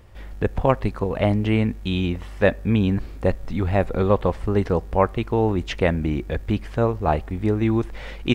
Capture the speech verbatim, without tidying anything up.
The particle engine is uh, means that you have a lot of little particle which can be a pixel, like we will use. It